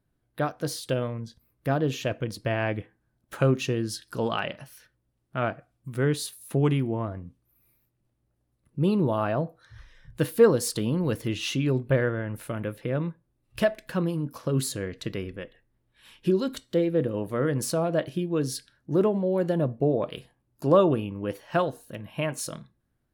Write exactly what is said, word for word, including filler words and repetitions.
got the stones, got his shepherd's bag, approaches Goliath. All right, verse forty-one. Meanwhile, the Philistine, with his shield-bearer in front of him, kept coming closer to David. He looked David over and saw that he was little more than a boy, glowing with health and handsome.